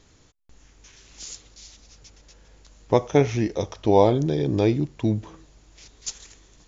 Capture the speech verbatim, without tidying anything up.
покажи актуальное на ютуб